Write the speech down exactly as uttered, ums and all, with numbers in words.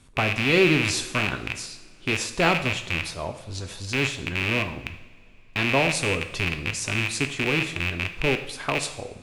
By the aid of his friends, he established himself as a physician in Rome, and also obtained some situation in the Pope's household.